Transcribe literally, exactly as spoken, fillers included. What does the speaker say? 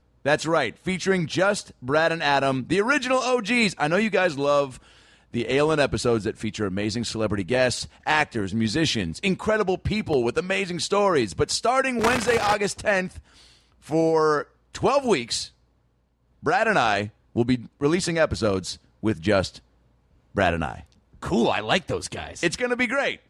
That's right, featuring just Brad and Adam, the original O Gs. I know you guys love the Aylin episodes that feature amazing celebrity guests, actors, musicians, incredible people with amazing stories. But starting Wednesday, August tenth, for twelve weeks, Brad and I will be releasing episodes with just Brad and I. Cool, I like those guys. It's going to be great.